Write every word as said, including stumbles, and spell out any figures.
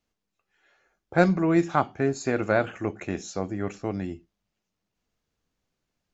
Pen-blwydd hapus i'r ferch lwcus oddi wrthon ni.